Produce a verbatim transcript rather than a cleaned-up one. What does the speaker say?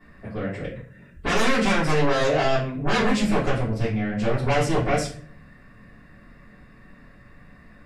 Eckler and Drake. But Aaron Jones, anyway, um, why would you feel comfortable taking Aaron Jones? Why is he a best